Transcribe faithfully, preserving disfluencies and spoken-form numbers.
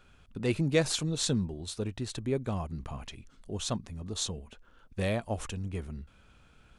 but they can guess from the symbols that it is to be a garden party or something of the sort. They're often given.